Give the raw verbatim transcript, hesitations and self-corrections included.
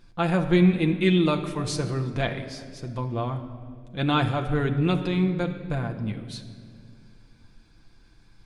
I have been in ill luck for several days, said Danglars, and I have heard nothing but bad news.